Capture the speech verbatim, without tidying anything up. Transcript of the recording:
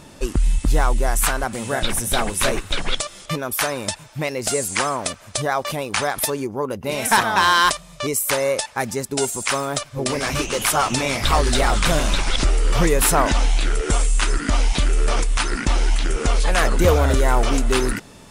Y'all got signed, I've been rapping since I was eight. And I'm saying, man, it's just wrong. Y'all can't rap, so you wrote a dance song. It's sad, I just do it for fun. But when I hit the top, man, all of y'all done. Real talk. And I deal one of y'all weak dudes.